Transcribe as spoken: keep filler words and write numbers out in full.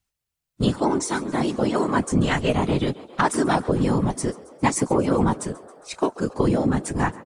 日本三大五葉松に挙げられる、東五葉松、那須五葉松、四国五葉松が